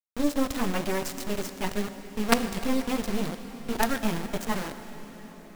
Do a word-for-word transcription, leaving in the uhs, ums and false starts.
Lose no time, my dearest, sweetest Catherine, in writing to King and to me, whoever am, et cetera.